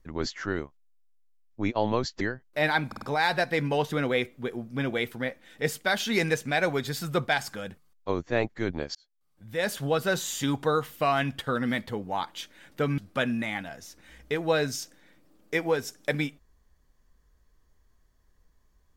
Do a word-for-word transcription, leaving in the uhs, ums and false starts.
It was true. We almost did. And I'm glad that they most went away went away from it, especially in this meta, which this is the best good. Oh, thank goodness. This was a super fun tournament to watch. The bananas. It was, it was, I mean,